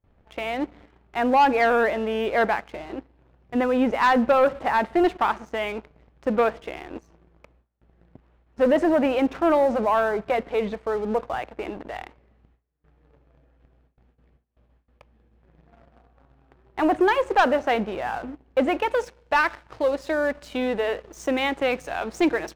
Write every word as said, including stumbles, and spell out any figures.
chain and log error in the airback chain. And then we use add both to add finish processing to both chains. So this is what the internals of our get page defer would look like at the end of the day. And what's nice about this idea is it gets us back closer to the semantics of synchronous